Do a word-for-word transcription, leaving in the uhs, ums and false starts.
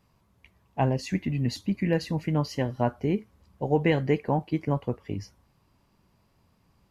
À la suite d'une spéculation financière ratée, Robert Descamps quitte l'entreprise.